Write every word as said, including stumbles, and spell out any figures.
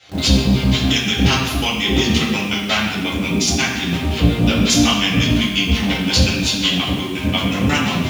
In the California Internal Memorandum of Understanding that was signed between Prime Minister Netanyahu and Governor Ramos,